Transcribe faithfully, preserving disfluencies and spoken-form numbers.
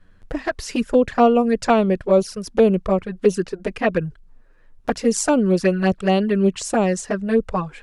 Perhaps he thought how long a time it was since Bonaparte had visited the cabin. But his son was in that land in which sighs have no part.